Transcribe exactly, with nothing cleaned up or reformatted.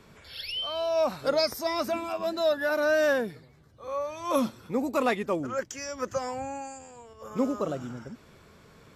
सांस आना बंद हो गया रे। नुकू कर लगी तो के बताऊं नुकू कर लगी मैडम।